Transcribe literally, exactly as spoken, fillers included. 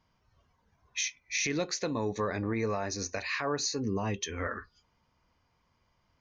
She looks them over and realizes that Harrison lied to her.